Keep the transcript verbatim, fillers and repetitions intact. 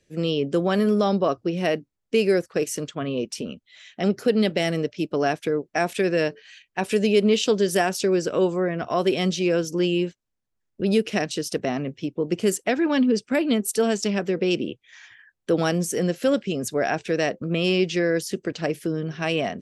need. The one in Lombok, we had big earthquakes in twenty eighteen, and we couldn't abandon the people after after the after the initial disaster was over and all the N G Os leave. Well, you can't just abandon people, because everyone who's pregnant still has to have their baby. The ones in the Philippines were after that major super typhoon Haiyan.